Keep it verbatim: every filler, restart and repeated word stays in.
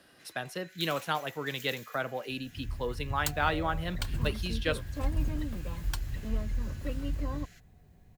expensive. You know, it's not like we're going to get incredible A D P closing line value on him, but he's just...